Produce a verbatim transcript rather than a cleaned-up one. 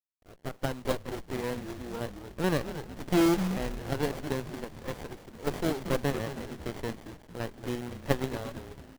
Makan buat perhubungan dulu kan. Mana school and other academics also important as education, like being having a